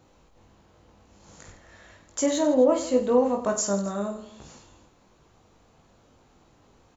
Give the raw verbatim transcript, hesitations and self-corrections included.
тяжело седого пацана